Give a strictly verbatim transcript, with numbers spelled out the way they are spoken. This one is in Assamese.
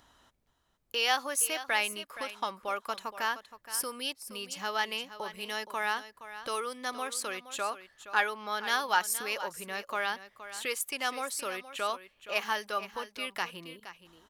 এয়া হৈছে প্ৰায় নিখুঁত সম্পৰ্ক থকা সুমিত নিঝাৱানে অভিনয় কৰা তৰুণ নামৰ চৰিত্ৰ আৰু মনা ৱাচুৱে অভিনয় কৰা সৃষ্টি নামৰ চৰিত্ৰ এহাল দম্পতীৰ কাহিনী।